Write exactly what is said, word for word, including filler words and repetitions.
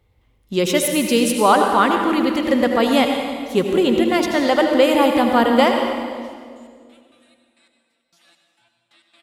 யசஸ்வி ஜெய்ஸ்வால் பானிபூரி வித்துட்டு இருந்த பையன் எப்படி இன்டர்நேஷனல் லெவல் பிளேயர் ஆயிட்டான் பாருங்க.